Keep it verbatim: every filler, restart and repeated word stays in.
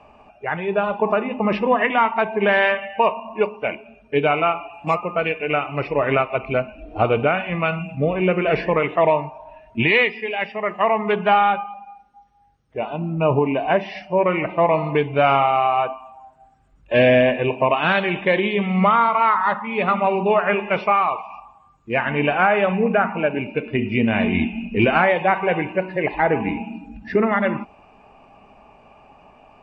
يعني إذا أكو طريق مشروع إلى قتله يقتل، إذا لا ماكو طريق إلى مشروع إلى قتله. هذا دائما مو إلا بالأشهر الحرم. ليش الأشهر الحرم بالذات؟ كأنه الأشهر الحرم بالذات آه القرآن الكريم ما راعى فيها موضوع القصاص. يعني الآية مو داخلة بالفقه الجنائي، الآية داخلة بالفقه الحربي. شنو معنى